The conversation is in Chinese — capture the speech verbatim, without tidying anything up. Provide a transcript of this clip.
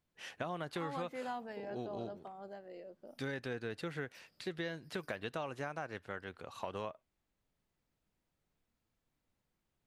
然后呢，就是说，我知道北约克，我的朋友在北约克。对对对，就是这边就感觉到了加拿大这边这个好多